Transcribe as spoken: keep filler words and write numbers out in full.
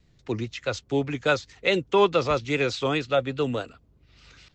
políticas públicas em todas as direções da vida humana.